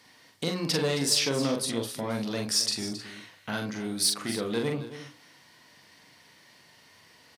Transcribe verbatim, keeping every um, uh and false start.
In today's show notes, you'll find links to Andrew's Credo Living,